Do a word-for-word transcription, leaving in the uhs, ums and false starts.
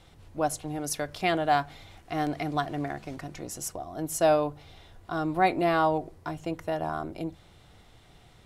Western Hemisphere, Canada, and, and Latin American countries as well. And so um, right now, I think that um, in